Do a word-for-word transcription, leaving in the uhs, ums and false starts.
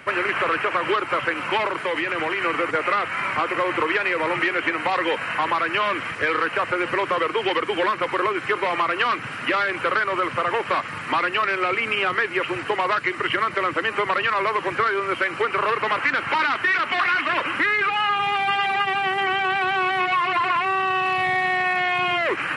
Lista rechaza Huertas en corto, viene Molinos desde atrás, ha tocado Troviani, el balón viene sin embargo a Marañón, el rechace de pelota a Verdugo, Verdugo lanza por el lado izquierdo a Marañón, ya en terreno del Zaragoza, Marañón en la línea media, es un toma daca impresionante, lanzamiento de Marañón al lado contrario donde se encuentra Roberto Martínez, para, tira, porrazo, y ¡gol!